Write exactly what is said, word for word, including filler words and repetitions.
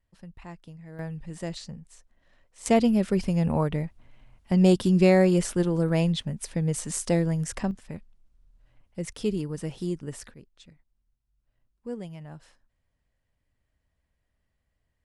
and packing her own possessions, setting everything in order, and making various little arrangements for Missus Sterling's comfort, as Kitty was a heedless creature, willing enough,